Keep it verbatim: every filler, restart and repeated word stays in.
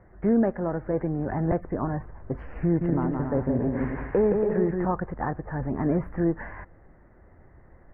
do make a lot of revenue, and let's be honest, it's huge amounts of revenue, is through targeted advertising and is through